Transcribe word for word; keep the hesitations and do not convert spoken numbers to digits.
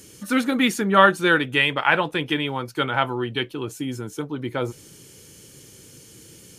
So there's going to be some yards there to gain, but I don't think anyone's going to have a ridiculous season simply because